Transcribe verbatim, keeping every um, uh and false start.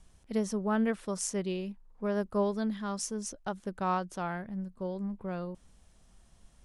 It is a wonderful city, where the golden houses of the gods are in the golden grove.